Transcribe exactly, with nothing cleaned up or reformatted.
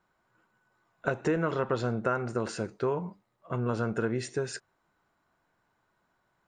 Atén els representants del sector en les entrevistes que realitza.